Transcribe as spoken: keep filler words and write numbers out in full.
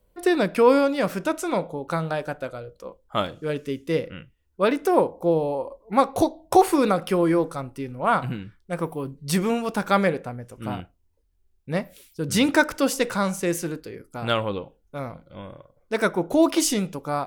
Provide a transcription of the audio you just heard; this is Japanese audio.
っていうのは教養にはふたつのこう考え方があると言われていて、はいうん、割とこう、まあ、こ古風な教養観っていうのは、うん、なんかこう自分を高めるためとか、うんね、人格として完成するというか、なるほど、うんうん、だからこう好奇心とか